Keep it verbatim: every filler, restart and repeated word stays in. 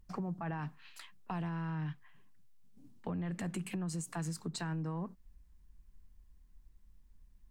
como para, para ponerte a ti que nos estás escuchando.